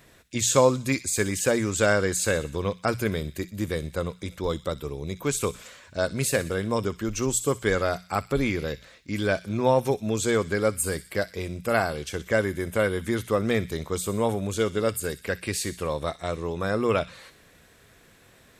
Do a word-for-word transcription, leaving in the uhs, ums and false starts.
I soldi, se li sai usare, servono, altrimenti diventano i tuoi padroni. Questo eh, mi sembra il modo più giusto per aprire il nuovo Museo della Zecca e entrare, cercare di entrare virtualmente in questo nuovo Museo della Zecca che si trova a Roma. E allora